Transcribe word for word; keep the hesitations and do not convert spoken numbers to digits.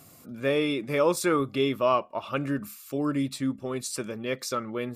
They they also gave up one hundred forty-two points to the Knicks on Wednesday.